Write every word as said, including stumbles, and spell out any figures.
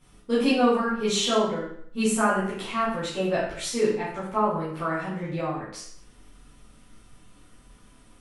Looking over his shoulder, he saw that the Kaffirs gave up pursuit after following for a hundred yards.